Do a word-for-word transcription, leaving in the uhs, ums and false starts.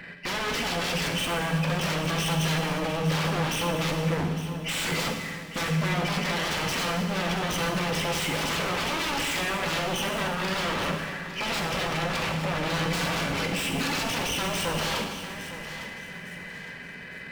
然后后来我想说，通常都是家人领导或者是干部是的，然后他可能好像没有那么方便去学，我后来学完之后没有了，他好像没有考过，没有考上练习，他开始收拾了。